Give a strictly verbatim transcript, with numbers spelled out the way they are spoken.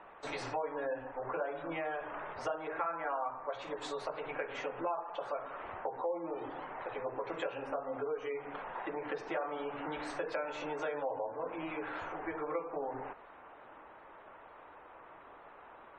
z wojny w Ukrainie, zaniechania właściwie przez ostatnie kilkadziesiąt lat, w czasach pokoju, takiego poczucia, że nic nam nie grozi, tymi kwestiami nikt specjalnie się nie zajmował. No i w ubiegłym roku